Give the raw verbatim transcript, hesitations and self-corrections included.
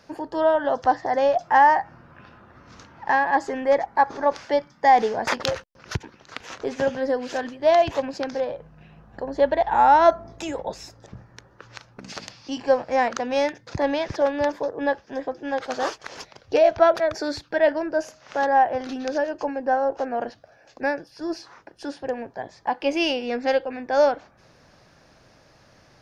En un futuro lo pasaré a, a ascender a propietario. Así que espero que les haya gustado el video y como siempre, como siempre, adiós. Y como, ya, también, también son una, una, me falta una cosa, que pongan sus preguntas para el dinosaurio comentador cuando respondan sus, sus preguntas. ¿A que sí, dinosaurio comentador?